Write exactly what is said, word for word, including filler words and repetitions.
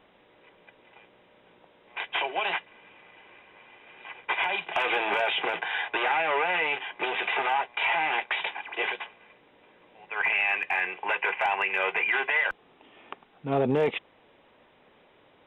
So what is type of investment? The I R A means it's not taxed if it's hold their hand and let their family know that you're there. Now the next